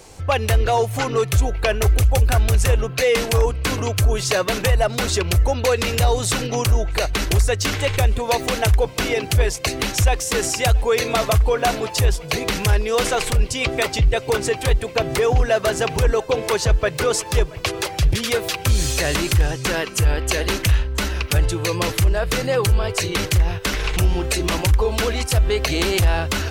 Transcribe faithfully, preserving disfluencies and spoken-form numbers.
pandanga ufuno chuka nokukonka munzelu peiwe utulukusha vambela mushe mukomboni nga uzunguluka usachite kantu vafuna copy and paste success yako ima vakola mu chest big money osasuntika chita concentrate ukabeula vazabwelo konkosha pa doorstep B F E talika tata talika bantu vamafuna vene umachita mumutima mwako mulita begea